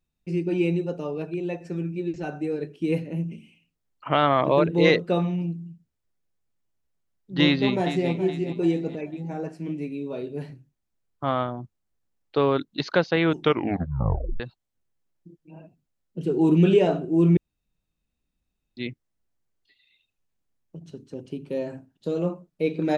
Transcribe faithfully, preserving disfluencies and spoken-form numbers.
किसी को ये नहीं पता होगा कि लक्ष्मण की भी शादी हो रखी है। हाँ मतलब और ए बहुत कम, जी बहुत जी। कम ऐसे हैं कि जिनको ये पता है कि हाँ लक्ष्मण जी की वाइफ है। हाँ तो इसका सही उत्तर है। अच्छा उर्मिला, उर्मि जी। अच्छा अच्छा ठीक है। चलो एक मैं